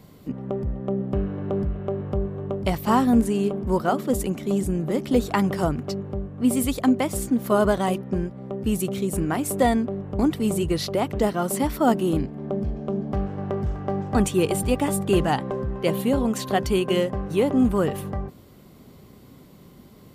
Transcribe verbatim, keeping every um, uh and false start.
Erfahren Sie, worauf es in Krisen wirklich ankommt, wie Sie sich am besten vorbereiten, wie Sie Krisen meistern und wie Sie gestärkt daraus hervorgehen. Und hier ist Ihr Gastgeber, der Führungsstratege Jürgen Wulff.